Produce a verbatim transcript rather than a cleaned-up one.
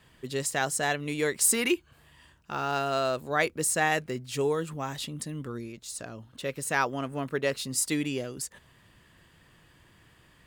We're just outside of New York City, uh, right beside the George Washington Bridge. So check us out, one of one Production Studios.